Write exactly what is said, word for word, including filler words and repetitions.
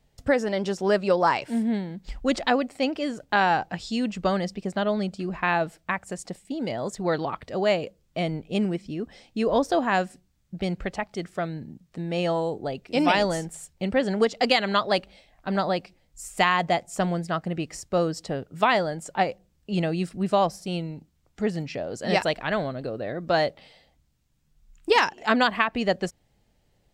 prison and just live your life. Mm-hmm. Which I would think is uh, a huge bonus, because not only do you have access to females who are locked away and in with you, you also have been protected from the male like Inmates. violence in prison, which again, I'm not like, I'm not like sad that someone's not going to be exposed to violence. I, you know, you've, we've all seen prison shows and yeah. it's like, I don't want to go there, but yeah, I'm not happy that this